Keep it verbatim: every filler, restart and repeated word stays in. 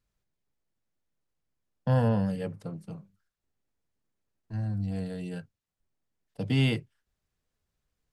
Oh iya betul betul. Hmm iya iya iya. Tapi